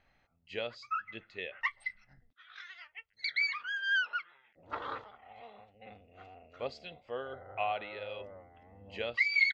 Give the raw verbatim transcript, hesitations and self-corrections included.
Just the tip. Bustin' Fur Audio, just